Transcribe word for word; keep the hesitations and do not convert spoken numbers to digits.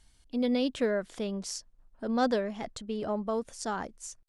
In the nature of things, her mother had to be on both sides.